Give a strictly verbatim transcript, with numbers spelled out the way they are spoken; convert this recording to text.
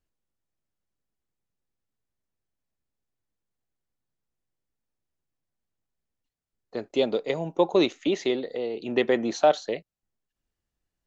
Te entiendo. Es un poco difícil eh, independizarse